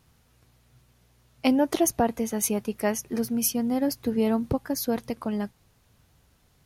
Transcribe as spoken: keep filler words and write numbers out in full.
En otras partes asiáticas los misioneros tuvieron poca suerte con la conquista.